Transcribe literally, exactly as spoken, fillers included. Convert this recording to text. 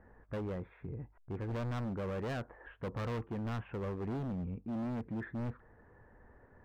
стоящее. И когда нам говорят, что пороки нашего времени имеют лишь несколько